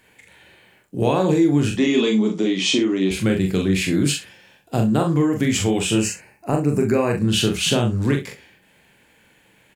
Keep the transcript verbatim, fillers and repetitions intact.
While he was dealing with these serious medical issues, a number of his horses, under the guidance of son Rick,